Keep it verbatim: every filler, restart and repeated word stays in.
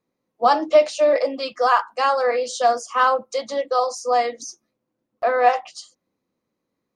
One picture in the gallery shows how digital slaves erect